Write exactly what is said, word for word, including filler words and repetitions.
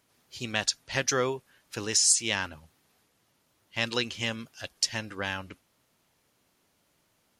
He met Pedro Feliciano, handling him a ten round